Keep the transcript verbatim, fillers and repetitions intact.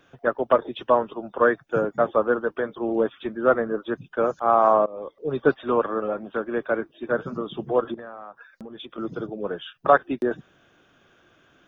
Iaco participa într-un proiect Casa Verde pentru eficientizarea energetică a unităților administrative care, care sunt în subordinea municipiului Târgu Mureș. Practic, este